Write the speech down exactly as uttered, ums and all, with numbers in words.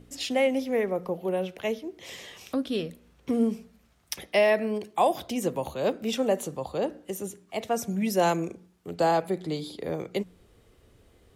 schnell nicht mehr über Corona sprechen. Okay. Ähm, auch diese Woche, wie schon letzte Woche, ist es etwas mühsam, da wirklich äh, in